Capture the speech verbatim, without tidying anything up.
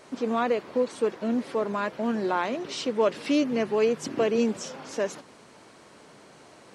continuare cursuri în format online și vor fi nevoiți părinți să